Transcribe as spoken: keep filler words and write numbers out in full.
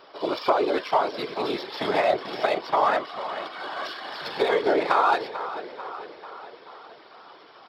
on the cellular try and see if you can use two hands at the same time. It's very, very hard.